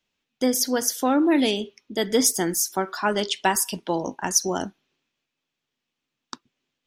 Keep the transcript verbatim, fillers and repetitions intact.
This was formerly the distance for college basketball as well.